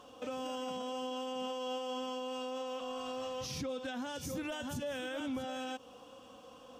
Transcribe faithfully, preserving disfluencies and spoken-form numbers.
شد حسرت من